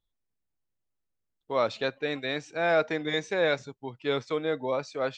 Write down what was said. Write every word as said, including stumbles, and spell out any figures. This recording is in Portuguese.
Pô, acho que a tendência, é, a tendência é essa, porque o seu negócio, eu acho